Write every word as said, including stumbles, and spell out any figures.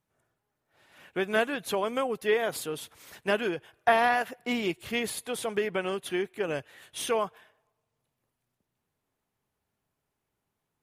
Du vet, när du tar emot Jesus, när du är i Kristus som Bibeln uttrycker det, så